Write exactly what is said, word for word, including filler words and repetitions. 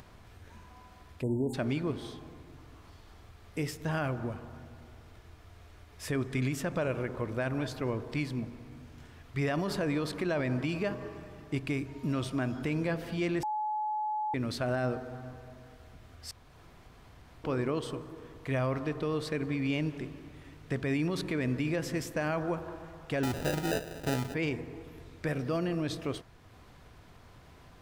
Queridos amigos, esta agua se utiliza para recordar nuestro bautismo. Pidamos a Dios que la bendiga y que nos mantenga fieles que nos ha dado. Poderoso, creador de todo ser viviente, te pedimos que bendigas esta agua, que al usarla con fe perdone nuestros